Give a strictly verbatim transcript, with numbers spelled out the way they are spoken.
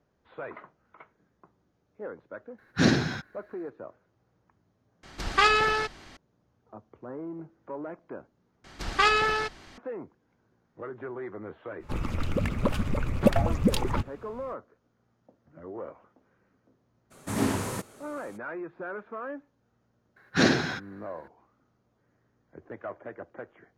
Safe. Here, Inspector. Look for yourself. A plain selector. Nothing. What did you leave in the safe? Okay, take a look. I will. All right, now you're satisfied? No. I think I'll take a picture.